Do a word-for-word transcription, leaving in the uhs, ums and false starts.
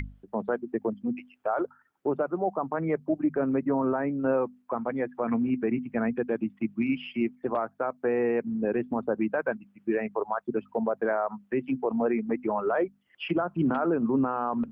responsabil de conținut digital. O să avem o campanie publică în mediul online, campania se va numi Verifică înainte de a distribui și se va axa pe responsabilitatea în distribuirea informațiilor și combaterea dezinformării în mediul online. Și la final, în luna